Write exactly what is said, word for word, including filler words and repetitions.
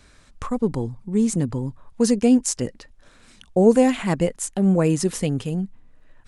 probable, reasonable, was against it. All their habits and ways of thinking,